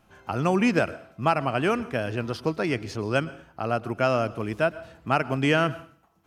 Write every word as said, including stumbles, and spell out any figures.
El nou líder, Marc Magallón, que ja ens escolta i a qui saludem a la trucada d'actualitat. Marc, bon dia.